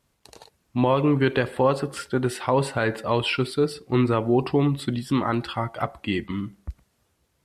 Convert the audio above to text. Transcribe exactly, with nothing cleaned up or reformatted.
Morgen wird der Vorsitzende des Haushaltsausschusses unser Votum zu diesem Antrag abgeben.